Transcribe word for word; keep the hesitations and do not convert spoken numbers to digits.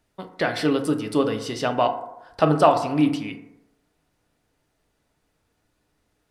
展示了自己做的一些香包，它们造型立体。